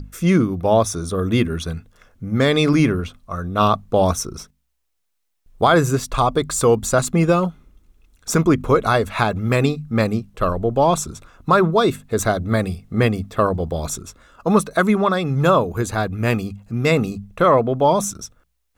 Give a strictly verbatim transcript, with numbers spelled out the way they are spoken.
Few bosses are leaders, and many leaders are not bosses. Why does this topic so obsess me, though? Simply put, I have had many, many terrible bosses. My wife has had many, many terrible bosses. Almost everyone I know has had many, many terrible bosses.